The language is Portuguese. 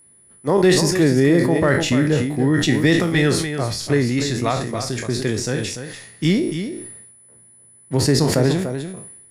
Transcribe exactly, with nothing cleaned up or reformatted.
Não deixe de se inscrever, compartilha, compartilha, curte, vê também os, as playlists lá, tem bastante coisa interessante. E vocês são férias de mão.